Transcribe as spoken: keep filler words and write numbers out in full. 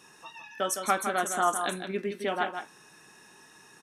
those parts of ourselves and really feel that